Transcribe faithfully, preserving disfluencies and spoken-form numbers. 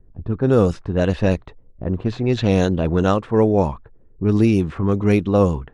I took an oath to that effect, and kissing his hand, I went out for a walk, relieved from a great load.